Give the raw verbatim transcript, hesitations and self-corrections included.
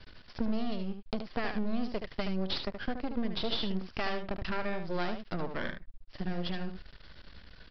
To me, it's that music thing which the crooked magician scattered the powder of life over, said Ojo.